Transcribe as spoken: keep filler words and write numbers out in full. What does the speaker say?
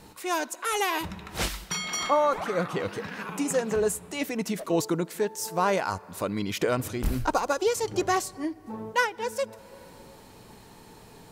Für uns alle. Okay, okay, okay. Diese Insel ist definitiv groß genug für zwei Arten von Mini-Störenfrieden. Aber, aber wir sind die Besten. Nein, das sind...